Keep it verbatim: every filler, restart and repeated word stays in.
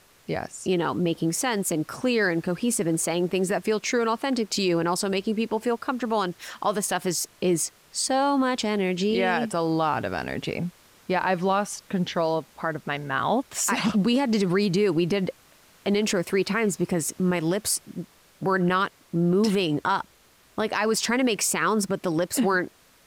Yes. You know, making sense and clear and cohesive and saying things that feel true and authentic to you and also making people feel comfortable and all this stuff is is so much energy. Yeah, it's a lot of energy. Yeah, I've lost control of part of my mouth. So. I, we had to redo. We did an intro three times because my lips were not moving up. Like I was trying to make sounds, but the lips weren't